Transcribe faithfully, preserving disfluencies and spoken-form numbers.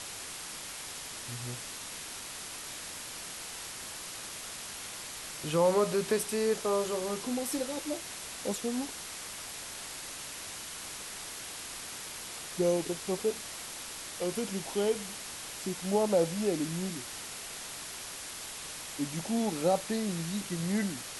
Genre en mode de tester, enfin, genre, euh, comment c'est le rap là, en ce moment? Non, parce qu'en fait, en fait, le problème, c'est que moi, ma vie, elle est nulle. Et du coup, rapper une vie qui est nulle,